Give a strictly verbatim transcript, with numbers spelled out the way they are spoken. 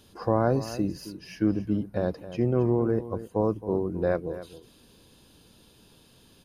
Prices should be at generally affordable levels.